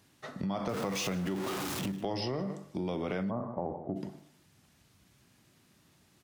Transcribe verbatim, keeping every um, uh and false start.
Mata per Sant Lluc qui posa la verema al cup.